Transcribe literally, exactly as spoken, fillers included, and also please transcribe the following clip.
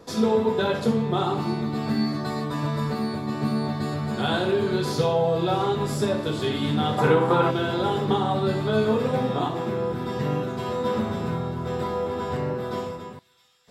Slå där tomma när U S A-land sätter sina trupper mellan Malmö och Roma.